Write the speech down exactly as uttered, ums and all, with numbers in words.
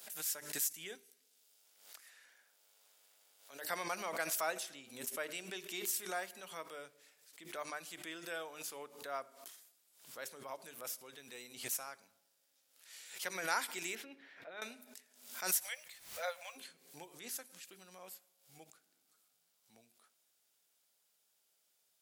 Was sagt es dir? Und da kann man manchmal auch ganz falsch liegen. Jetzt bei dem Bild geht es vielleicht noch, aber es gibt auch manche Bilder und so, da weiß man überhaupt nicht, was wollte denn derjenige sagen. Ich habe mal nachgelesen, ähm, Hans Munk, äh, Munk, wie sagt, spricht man nochmal aus? Munk, Munk.